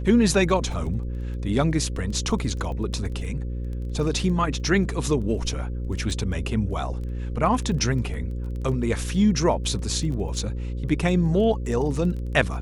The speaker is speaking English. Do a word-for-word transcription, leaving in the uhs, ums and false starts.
Soon as they got home, the youngest prince took his goblet to the king, so that he might drink of the water which was to make him well. But after drinking only a few drops of the sea water, he became more ill than ever.